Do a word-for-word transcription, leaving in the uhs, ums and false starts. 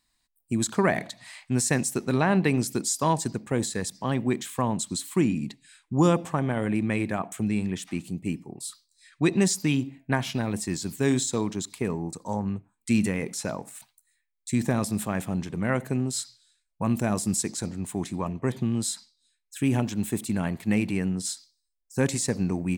He was correct in the sense that the landings that started the process by which France was freed were primarily made up from the English-speaking peoples. Witness the nationalities of those soldiers killed on D-Day itself. two thousand five hundred Americans, one thousand six hundred forty-one Britons, three hundred fifty-nine Canadians, thirty-seven Norwegians,